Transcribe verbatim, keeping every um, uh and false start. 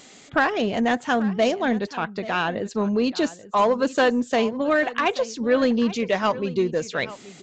pray. And that's how pray. they learn to talk to God, is when we just all of a sudden say, Lord, I just really need you to help me do this right.